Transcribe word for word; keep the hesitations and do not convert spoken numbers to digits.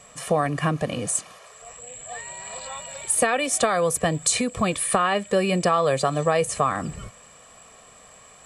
foreign companies. Saudi Star will spend two point five billion dollars on the rice farm.